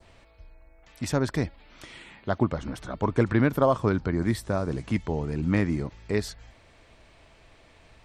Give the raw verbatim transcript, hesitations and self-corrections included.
¿Y sabes qué? La culpa es nuestra, porque el primer trabajo del periodista, del equipo, del medio, es